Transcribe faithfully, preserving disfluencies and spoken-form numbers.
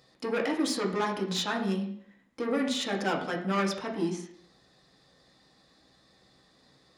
They were ever so black and shiny. They weren't shut up like Nora's puppies.